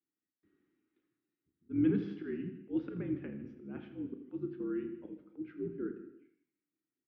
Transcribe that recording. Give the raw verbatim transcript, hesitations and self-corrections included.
The Ministry also maintains the National Repository of Cultural Heritage.